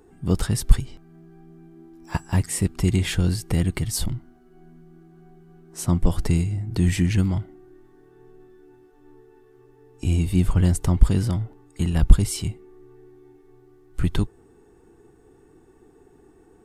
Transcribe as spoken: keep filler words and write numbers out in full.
votre esprit à accepter les choses telles qu'elles sont, sans porter de jugement, et vivre l'instant présent et l'apprécier plutôt